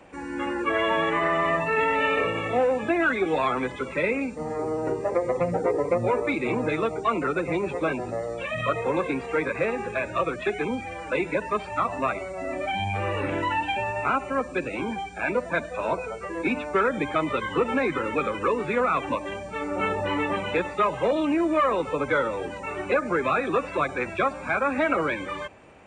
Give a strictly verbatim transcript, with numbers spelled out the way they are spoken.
Oh, there you are, Mister K. For feeding, they look under the hinged lenses. But for looking straight ahead at other chickens, they get the stoplight. After a fitting and a pep talk, each bird becomes a good neighbor with a rosier outlook. It's a whole new world for the girls. Everybody looks like they've just had a henna rinse.